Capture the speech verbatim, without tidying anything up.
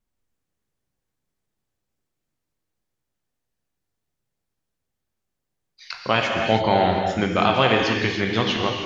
Ouais, je comprends quand. ça me- bah, avant, il y avait des trucs que j'aimais bien, tu vois.